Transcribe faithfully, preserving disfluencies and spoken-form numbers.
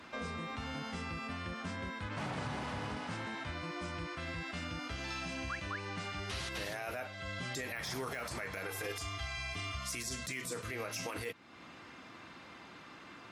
Yeah, that didn't actually work out to my benefit. These dudes are pretty much one hit.